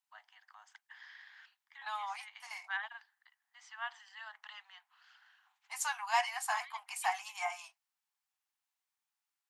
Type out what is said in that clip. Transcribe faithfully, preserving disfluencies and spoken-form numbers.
cualquier cosa. Creo no, que ese, ese, bar, ese bar se lleva el premio. Esos lugares, no sabes con qué salís de ahí.